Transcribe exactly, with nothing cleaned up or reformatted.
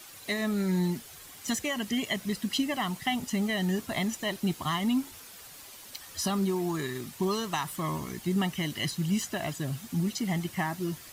øhm, så sker der det, at hvis du kigger dig omkring, tænker jeg nede på anstalten i Brejning, som jo øh, både var for det, man kaldte asylister, altså multihandicappede,